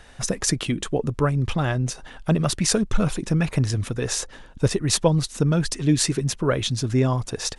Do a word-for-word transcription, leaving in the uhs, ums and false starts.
must execute what the brain planned, and it must be so perfect a mechanism for this that it responds to the most elusive inspirations of the artist.